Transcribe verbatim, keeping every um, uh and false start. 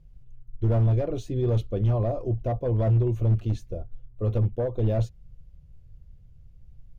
Durant la Guerra Civil espanyola optà pel bàndol franquista, però tampoc allà